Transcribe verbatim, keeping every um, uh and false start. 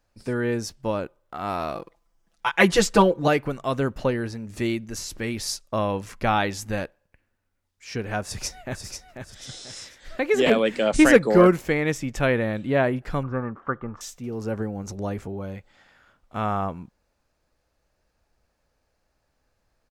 There is, but uh, I just don't like when other players invade the space of guys that should have success. I guess yeah, like uh, he's Frank a Gore. Good fantasy tight end. Yeah, he comes in and freaking steals everyone's life away. Um,